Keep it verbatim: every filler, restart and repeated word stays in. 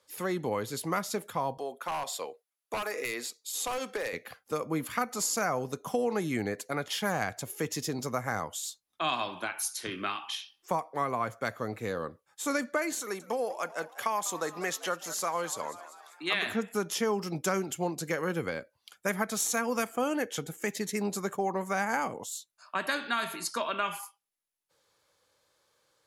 three boys this massive cardboard castle. But it is so big that we've had to sell the corner unit and a chair to fit it into the house. Oh, that's too much. Fuck my life, Becca and Kieran. So they've basically bought a, a castle they'd misjudged the size on. Yeah. And because the children don't want to get rid of it, they've had to sell their furniture to fit it into the corner of their house. I don't know if it's got enough